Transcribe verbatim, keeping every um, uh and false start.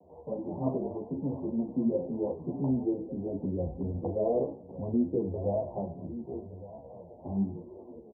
और यहाँ पे देखो कितनी शुद्धि की जाती है, कितनी देर चीजें की जाती है बगैर मनी के बगैर हाथ